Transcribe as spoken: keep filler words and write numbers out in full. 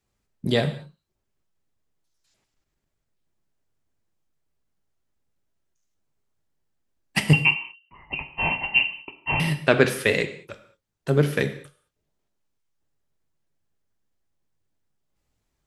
Ya. Está perfecto. Está perfecto.